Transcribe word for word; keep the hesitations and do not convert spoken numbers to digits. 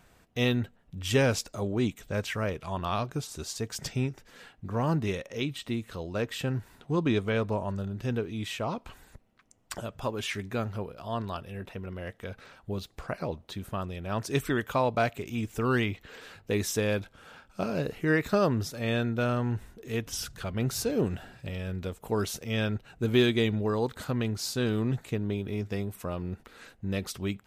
in just a week. That's right. On August the sixteenth, Grandia H D Collection will be available on the Nintendo eShop. Uh, publisher Gung Ho Online Entertainment America was proud to finally announce. If you recall, back at E three, they said, uh, here it comes, and um, it's coming soon. And, of course, in the video game world, coming soon can mean anything from next week